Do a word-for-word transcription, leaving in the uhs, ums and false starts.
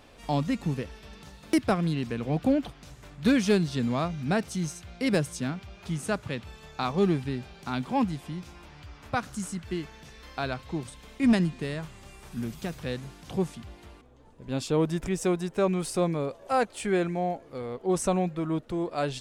en découverte. Et parmi les belles rencontres, deux jeunes Génois, Mathis et Bastien, qui s'apprêtent à relever un grand défi, participer à la course humanitaire, le quatre L Trophy. Eh bien, chères auditrices et auditeurs, nous sommes actuellement euh, au Salon de l'Auto à